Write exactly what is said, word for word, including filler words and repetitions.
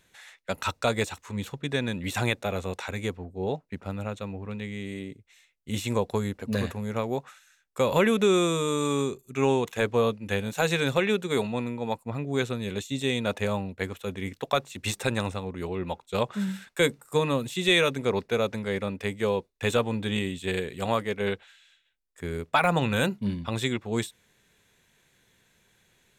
그러니까 각각의 작품이 소비되는 위상에 따라서 다르게 보고 비판을 하자 뭐 그런 얘기이신 거 거의 백 퍼센트 네. 동의를 하고 그러니까 헐리우드로 대변되는 사실은 헐리우드가 욕먹는 것만큼 한국에서는 예를 들어 씨제이나 대형 배급사들이 똑같이 비슷한 양상으로 욕을 먹죠. 음. 그러니까 그거는 씨제이라든가 롯데라든가 이런 대기업 대자본들이 이제 영화계를 그 빨아먹는 음. 방식을 보고 있